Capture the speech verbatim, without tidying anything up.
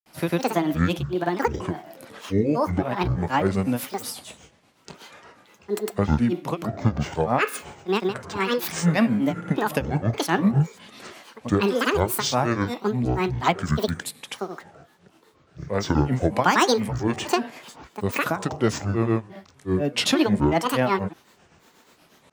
führt seinen Weg gegenüber eine Rücklinie. Wo über eine reisende Frist. Also die Brücke bestraft, merkt er einen Fremden auf der Brücke stand und ein langes Schwall um sein Leibgewicht trug. Als er ihm vorbeigehen wollte, da fragte der äh, äh, Entschuldigung, wer der